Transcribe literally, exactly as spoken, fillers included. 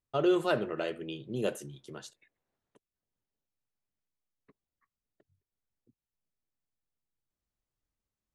マルーンファイブのライブににがつに行きました。